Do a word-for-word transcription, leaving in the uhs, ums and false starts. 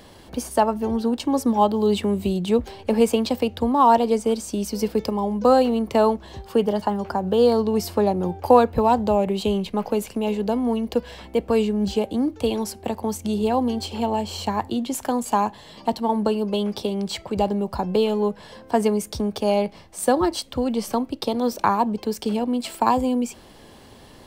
Precisava ver uns últimos módulos de um vídeo. Eu recém tinha feito uma hora de exercícios e fui tomar um banho, então fui hidratar meu cabelo, esfoliar meu corpo. Eu adoro, gente, uma coisa que me ajuda muito depois de um dia intenso para conseguir realmente relaxar e descansar é tomar um banho bem quente, cuidar do meu cabelo, fazer um skincare. São atitudes, são pequenos hábitos que realmente fazem eu me sentir